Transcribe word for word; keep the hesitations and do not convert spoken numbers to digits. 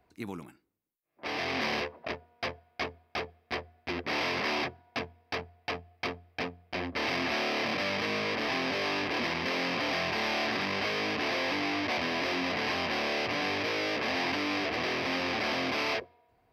y volumen.